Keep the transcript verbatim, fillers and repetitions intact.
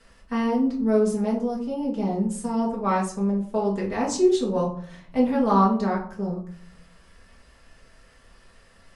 And Rosamond, looking again, saw the wise woman folded as usual in her long dark cloak.